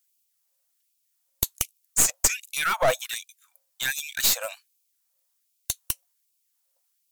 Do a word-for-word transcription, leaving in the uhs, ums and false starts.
sittin in raba gida biyu ya yi ashirin.